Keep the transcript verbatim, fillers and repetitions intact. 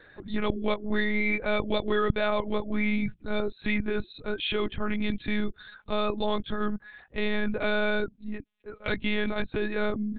you know, what we uh, what we're about, what we uh, see this uh, show turning into uh, long term. And uh, again, I said um,